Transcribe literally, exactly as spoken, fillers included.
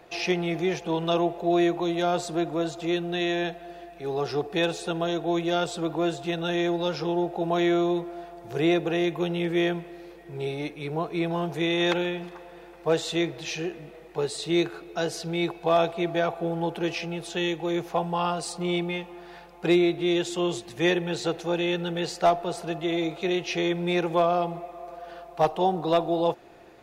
Ще не вижду на руку его язвы гвоздиные, и вложу перста моего язвы гвоздиные, и вложу руку мою в ребра его не вем, не имам веры, посих, посих осмих паки бяху внутричницы его, и Фома с ними. Приди, Иисус, дверьми затвори на места посреди их, и речи мир вам. Потом глаголов